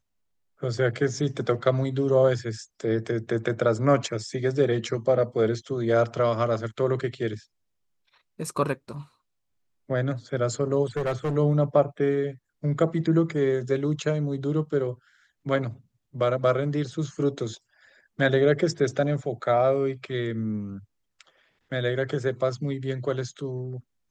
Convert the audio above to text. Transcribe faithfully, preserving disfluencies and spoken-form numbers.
O sea que sí, te toca muy duro a veces, te, te, te, te trasnochas, sigues derecho para poder estudiar, trabajar, hacer todo lo que quieres. Es correcto. Bueno, será solo, será solo una parte, un capítulo que es de lucha y muy duro, pero bueno, va, a- va a rendir sus frutos. Me alegra que estés tan enfocado y que mm, me alegra que sepas muy bien cuál es tu,